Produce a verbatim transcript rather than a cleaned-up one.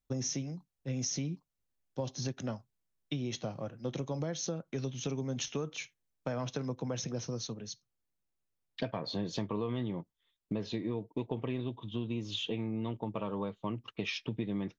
em si, em si, posso dizer que não. E aí está, ora, noutra conversa, eu dou-te os argumentos todos, vai, vamos ter uma conversa engraçada sobre isso. Epá, sem, sem problema nenhum. Mas eu, eu compreendo o que tu dizes em não comprar o iPhone, porque é estupidamente